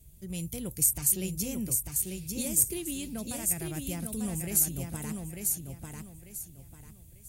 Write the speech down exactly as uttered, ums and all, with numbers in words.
lo que estás leyendo, estás leyendo y escribir no para garabatear tu nombre, sino para nombre, sino para